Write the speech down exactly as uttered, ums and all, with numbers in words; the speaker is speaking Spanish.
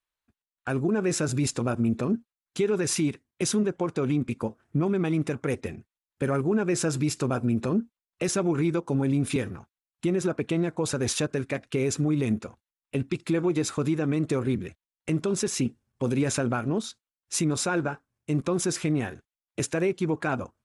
¿Alguna vez has visto bádminton? Quiero decir, es un deporte olímpico, no me malinterpreten. ¿Pero alguna vez has visto bádminton? Es aburrido como el infierno. Tienes la pequeña cosa de shuttlecock que es muy lento. El pickleball es jodidamente horrible. Entonces sí, ¿podría salvarnos? Si nos salva, entonces genial. Estaré equivocado,